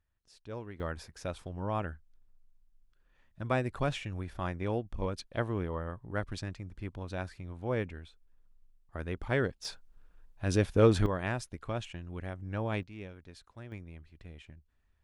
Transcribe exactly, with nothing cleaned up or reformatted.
still regard a successful marauder. And by the question we find the old poets everywhere representing the people as asking of voyagers, are they pirates? As if those who are asked the question would have no idea of disclaiming the imputation,